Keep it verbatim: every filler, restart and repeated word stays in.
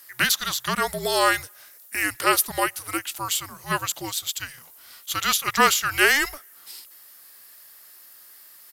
You basically just go down the line and pass the mic to the next person or whoever's closest to you. So just address your name,